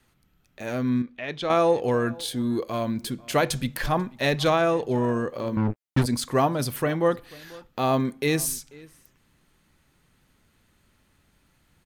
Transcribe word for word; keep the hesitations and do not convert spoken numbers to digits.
um, agile or to um, to try to become agile or um, using Scrum as a framework um, is